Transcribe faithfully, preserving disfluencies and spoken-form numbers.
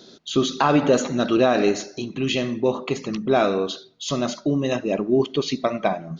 Sus hábitats naturales incluyen bosques templados, zonas húmedas de arbustos y pantanos.